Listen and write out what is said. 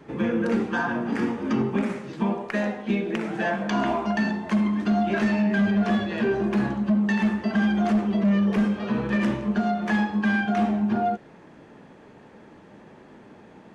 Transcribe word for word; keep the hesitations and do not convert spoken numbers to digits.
Will the fly when you smoke that killing down?